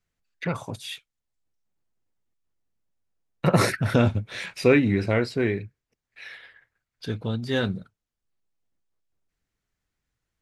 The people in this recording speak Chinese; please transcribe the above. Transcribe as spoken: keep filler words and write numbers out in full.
这好奇。所以鱼才是最最关键的。